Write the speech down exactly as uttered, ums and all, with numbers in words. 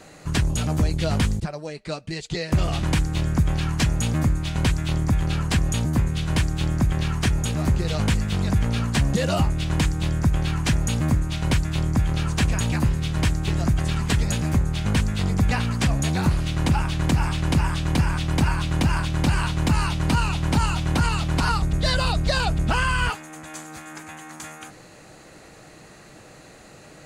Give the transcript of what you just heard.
Time to wake up, time to wake up, bitch, get up. Get up, get up.